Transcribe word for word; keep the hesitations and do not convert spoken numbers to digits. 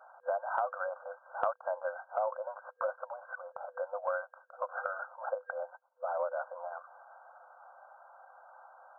Then how gracious, how tender, how inexpressibly sweet had been the words of her who had been Violet Effingham.